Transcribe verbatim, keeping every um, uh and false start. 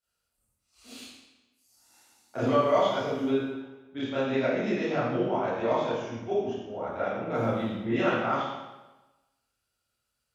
Altså, man vil også altså, du ved, hvis man lægger ind i det her mord, at det også er et symbolsk mord, at der er nogen, der har villet mere end resten